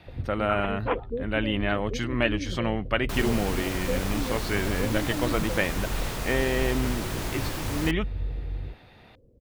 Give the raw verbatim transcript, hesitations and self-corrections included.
la, la linea, o ci, meglio ci sono parecchi rumori, non so se da che cosa dipenda. E, e negli ultimi